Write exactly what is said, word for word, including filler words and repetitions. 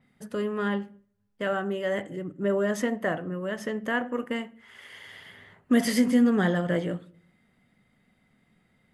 Estoy mal. Ya va, amiga, de- me voy a sentar, me voy a sentar porque me estoy sintiendo mal ahora yo.